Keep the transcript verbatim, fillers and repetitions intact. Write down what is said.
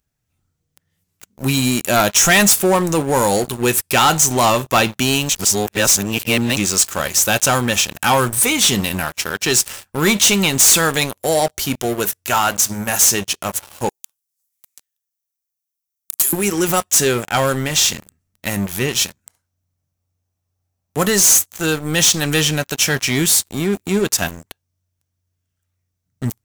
We uh, transform the world with God's love by being in Jesus Christ. That's our mission. Our vision in our church is reaching and serving all people with God's message of hope. Do we live up to our mission and vision? What is the mission and vision at the church you you, you attend?